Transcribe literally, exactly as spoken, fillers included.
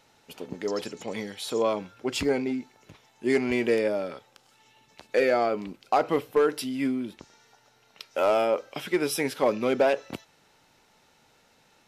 Just let me get right to the point here. So um, what you're gonna need, you're gonna need a uh, a um. I prefer to use uh, I forget this thing is called Noibat.